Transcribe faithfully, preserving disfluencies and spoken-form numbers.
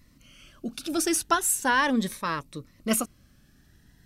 O que vocês passaram de fato nessa